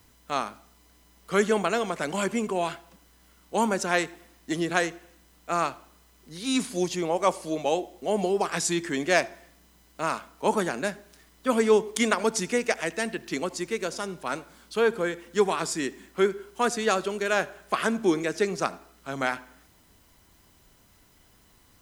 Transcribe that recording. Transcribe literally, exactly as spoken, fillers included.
啊，佢要問一個問題：我係邊個啊？我係咪就係、是、仍然係啊依附住我嘅父母，我冇話事權嘅啊嗰、那個人呢？因為佢要建立我自己嘅 identity， 我自己嘅身份，所以佢要話事，佢開始有一種嘅咧反叛嘅精神，係咪啊？